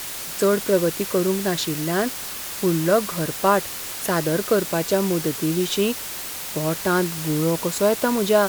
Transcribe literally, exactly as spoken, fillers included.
चड प्रगती करूंक नाशिल्ल्यान फुडलो घरपाठ सादर करपाच्या मुदतीविशीं पोटांत गुळो कसो येता म्हज्या.